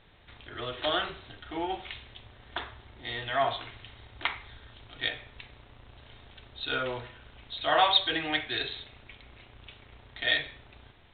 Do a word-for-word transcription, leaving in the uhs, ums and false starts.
They're really fun, they're cool, and they're awesome. Okay, so start off spinning like this. Okay,